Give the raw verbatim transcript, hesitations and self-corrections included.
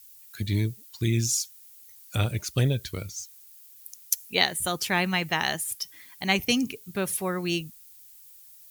Could you please uh, explain it to us? Yes, I'll try my best. And I think before we